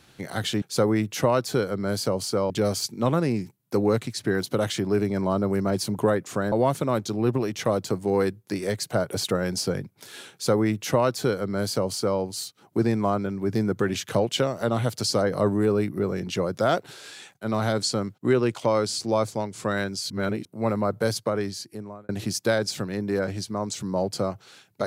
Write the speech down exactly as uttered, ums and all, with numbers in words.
Actually, so we tried to immerse ourselves just not only the work experience, but actually living in London. We made some great friends. My wife and I deliberately tried to avoid the expat Australian scene. So we tried to immerse ourselves within London, within the British culture. And I have to say, I really, really enjoyed that. And I have some really close, lifelong friends. One of my best buddies in London, his dad's from India, his mum's from Malta.